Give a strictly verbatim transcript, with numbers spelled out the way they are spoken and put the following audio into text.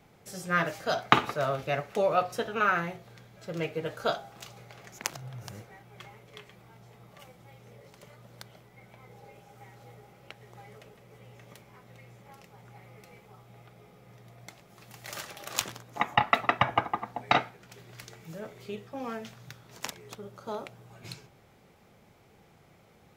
This is not a cup, so you gotta pour up to the line to make it a cup. Yep, keep pouring to the cup.